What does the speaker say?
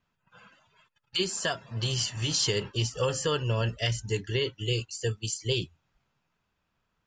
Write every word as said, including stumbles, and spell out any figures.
This subdivision is also known as the Great Lakes Service Lane.